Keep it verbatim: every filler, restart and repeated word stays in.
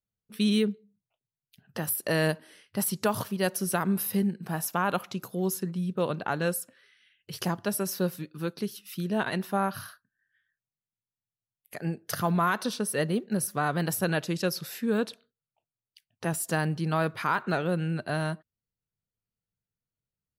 wie, dass, äh, dass sie doch wieder zusammenfinden, weil es war doch die große Liebe und alles. Ich glaube, dass das für wirklich viele einfach ein traumatisches Erlebnis war, wenn das dann natürlich dazu führt, dass dann die neue Partnerin äh,